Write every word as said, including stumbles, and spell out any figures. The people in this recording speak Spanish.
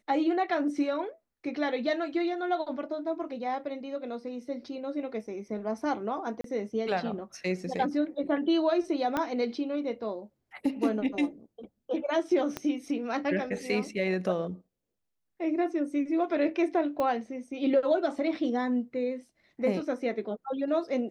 hay una canción que, claro, ya no, yo ya no la comparto tanto porque ya he aprendido que no se dice el chino, sino que se dice el bazar, ¿no? Antes se decía el Claro, chino. sí, sí, La sí. canción es antigua y se llama En el chino hay de todo. Bueno, es graciosísima la Pero es que sí, canción. sí hay de todo. Es graciosísima, pero es que es tal cual, sí, sí. Y luego hay bazares gigantes de Sí. estos asiáticos. Hay unos en,